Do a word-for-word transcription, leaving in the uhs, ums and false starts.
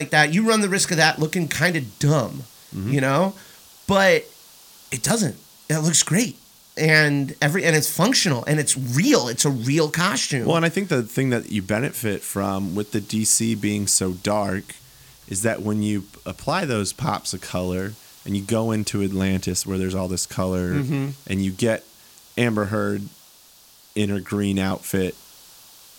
like that, you run the risk of that looking kind of dumb, mm-hmm. you know, but it doesn't. It looks great. And every and it's functional and it's real. It's a real costume. Well, and I think the thing that you benefit from with the D C being so dark is that when you apply those pops of color and you go into Atlantis where there's all this color mm-hmm. and you get Amber Heard in her green outfit